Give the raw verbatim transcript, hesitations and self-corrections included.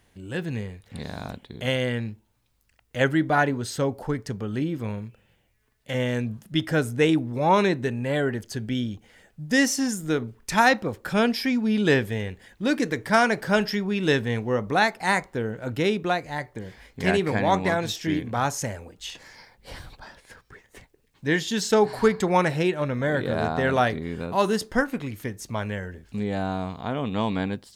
living in. Yeah, dude. And everybody was so quick to believe him, and because they wanted the narrative to be, this is the type of country we live in. Look at the kind of country we live in, where a black actor, a gay black actor, can't yeah, even can't walk even down walk the street, street and buy a sandwich. Yeah, they're just so quick to want to hate on America yeah, that they're like, dude, oh, this perfectly fits my narrative. Yeah, I don't know, man. It's